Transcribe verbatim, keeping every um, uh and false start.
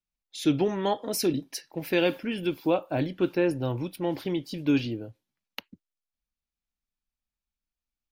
Ce bombement insolite conférait plus de poids à l'hypothèse d'un voûtement primitif d'ogives.